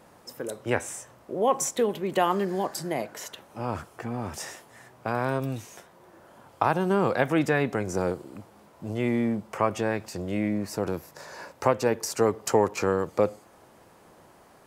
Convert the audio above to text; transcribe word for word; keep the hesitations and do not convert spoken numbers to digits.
Philip. Yes. What's still to be done and what's next? Oh, God. Um, I don't know. Every day brings a new project, a new sort of project stroke torture, but